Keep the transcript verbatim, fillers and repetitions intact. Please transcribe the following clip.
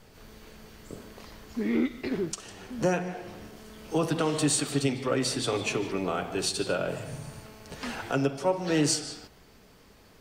that orthodontists are fitting braces on children like this today. And the problem is,